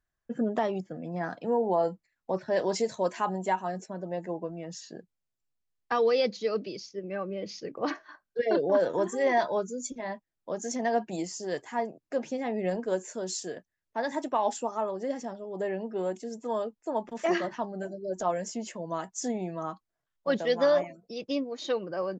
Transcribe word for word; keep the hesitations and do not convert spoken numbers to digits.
份的待遇怎么样？因为我我投我去投他们家，好像从来都没有给我过面试。啊，我也只有笔试，没有面试过。对，我我之前我之前我之前那个笔试，它更偏向于人格测试，反正他就把我刷了。我就在想说，我的人格就是这么这么不符合他们的那个找人需求吗？至于吗？我觉得一定不是我们的问